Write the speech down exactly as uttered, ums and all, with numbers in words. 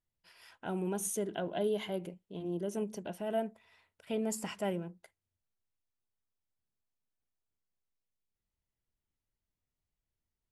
او ممثل او اي حاجة، يعني لازم تبقى فعلا تخلي الناس تحترمك.